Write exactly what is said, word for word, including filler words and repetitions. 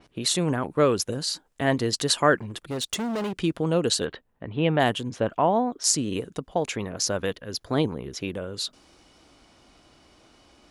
He soon outgrows this, and is disheartened because too many people notice it, and he imagines that all see the paltriness of it as plainly as he does.